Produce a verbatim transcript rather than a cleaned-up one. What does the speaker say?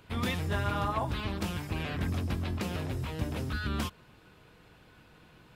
Do it now.